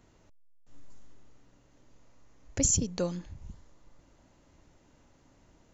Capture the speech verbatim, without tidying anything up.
посейдон